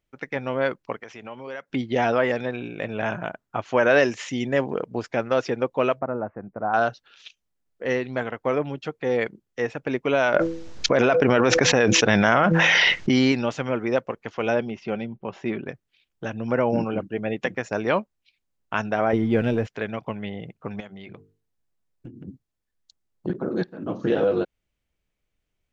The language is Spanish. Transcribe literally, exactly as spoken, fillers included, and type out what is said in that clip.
Fíjate que no me, porque si no me hubiera pillado allá en el, en la, afuera del cine, bu- buscando, haciendo cola para las entradas. Eh, me recuerdo mucho que esa película fue la primera vez que se estrenaba y no se me olvida porque fue la de Misión Imposible, la número uno, la Ujú. primerita que salió. Andaba ahí yo en el estreno con mi, con mi amigo. Yo creo que esta no fui a verla.